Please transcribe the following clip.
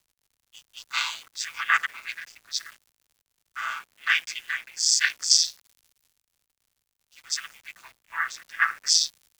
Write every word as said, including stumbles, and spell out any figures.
Oh, so another movie that he was in. Uh, nineteen ninety-six. He was in a movie called Mars Attacks.